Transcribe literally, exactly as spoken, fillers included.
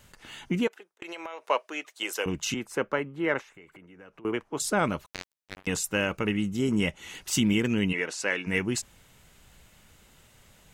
где предпринимал попытки заручиться поддержкой кандидатуры Пусанов вместо проведения Всемирной универсальной выставки.